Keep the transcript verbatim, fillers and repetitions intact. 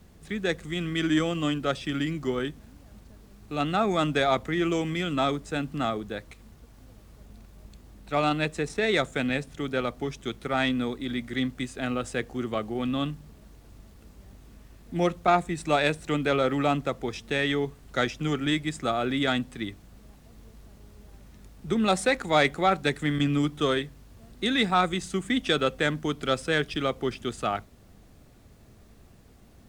tridek kvin milionojn da ŝilingoj la naŭan de aprilo mil naŭcent naŭdek. Tra la neceseja fenestro de la poŝtotrajno ili grimpis en la sekurvagonon, mortpafis la estron de la rulanta poŝtejo kaj ŝnurligis la aliajn tri. Dum la sekvaj kvardek kvin minutoj ili havis sufiĉe da tempo traserĉi la poŝtosakon.